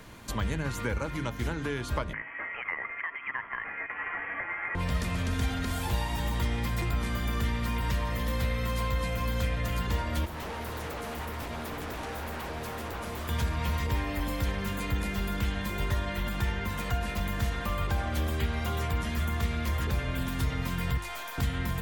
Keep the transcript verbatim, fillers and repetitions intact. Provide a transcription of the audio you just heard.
Mañanas de Radio Nacional de España.